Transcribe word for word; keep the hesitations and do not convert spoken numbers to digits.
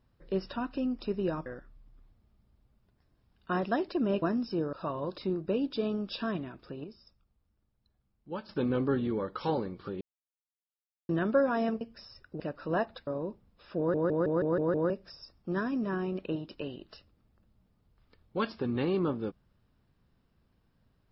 is talking to the operator. I'd like to make one zero call to Beijing, China, please. What's the number you are calling, please? The number I am to collect four four six nine nine eight eight. What's the name of the